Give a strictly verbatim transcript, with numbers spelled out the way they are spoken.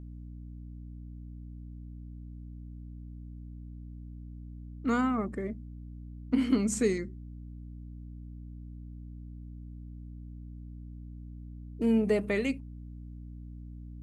Ah, ok. Sí. Mm, De película.